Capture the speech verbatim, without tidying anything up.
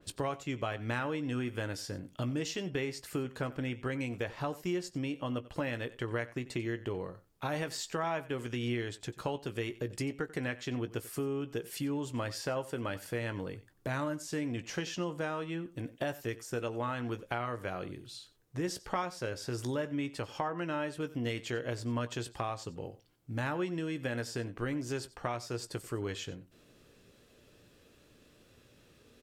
It's brought to you by Maui Nui Venison, a mission-based food company bringing the healthiest meat on the planet directly to your door. I have strived over the years to cultivate a deeper connection with the food that fuels myself and my family, balancing nutritional value and ethics that align with our values. This process has led me to harmonize with nature as much as possible. Maui Nui Venison brings this process to fruition.